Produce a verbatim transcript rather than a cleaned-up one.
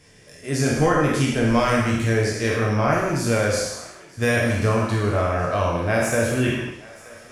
is important to keep in mind because it reminds us that we don't do it on our own. And that's that's really